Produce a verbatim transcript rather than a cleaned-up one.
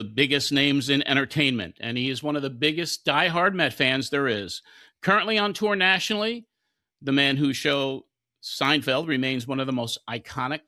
the biggest names in entertainment, and he is one of the biggest diehard Met fans there is. Currently on tour nationally, the man whose show Seinfeld remains one of the most iconic